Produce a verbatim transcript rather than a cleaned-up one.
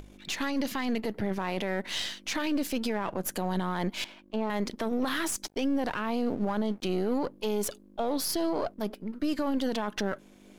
trying to find a good provider, trying to figure out what's going on. And the last thing that I want to do is also like be going to the doctor